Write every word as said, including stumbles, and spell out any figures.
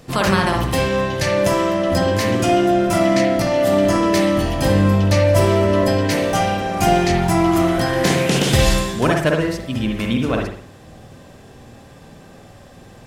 Formado. Buenas tardes y bienvenido al